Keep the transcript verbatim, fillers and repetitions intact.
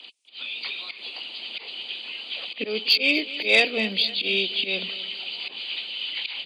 включи первый мститель.